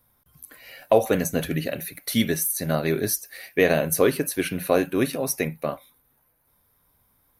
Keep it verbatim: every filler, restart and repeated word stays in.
Auch wenn es natürlich ein fiktives Szenario ist, wäre ein solcher Zwischenfall durchaus denkbar.